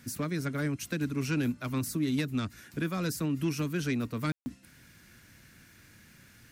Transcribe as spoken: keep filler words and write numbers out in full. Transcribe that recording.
W Sławie zagrają cztery drużyny, awansuje jedna. Rywale są dużo wyżej notowani.